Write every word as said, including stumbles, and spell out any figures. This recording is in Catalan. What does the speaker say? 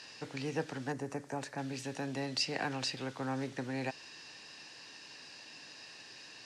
L'acollida permet detectar els canvis de tendència en el cicle econòmic de manera